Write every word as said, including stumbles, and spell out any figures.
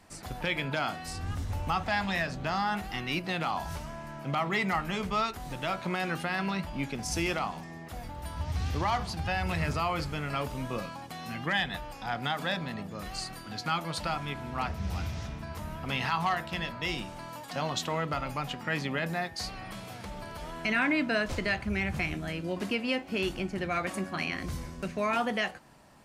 to picking ducks. My family has done and eaten it all. And by reading our new book, The Duck Commander Family, you can see it all. The Robertson family has always been an open book. Now granted, I have not read many books, but it's not going to stop me from writing one. I mean, how hard can it be? Telling a story about a bunch of crazy rednecks? In our new book, The Duck Commander Family, we'll give you a peek into the Robertson clan before all the duck